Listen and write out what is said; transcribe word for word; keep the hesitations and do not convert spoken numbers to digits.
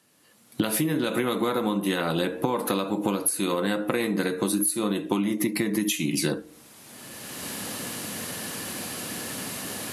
La fine della prima guerra mondiale porta la popolazione a prendere posizioni politiche decise.